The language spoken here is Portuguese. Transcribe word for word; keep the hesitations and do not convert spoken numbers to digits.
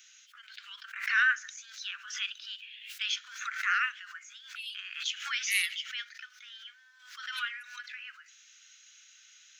Quando tu volta pra casa, assim, que é uma série que deixa confortável, assim, é, é tipo esse é. sentimento que eu tenho quando eu olho um outro Rio.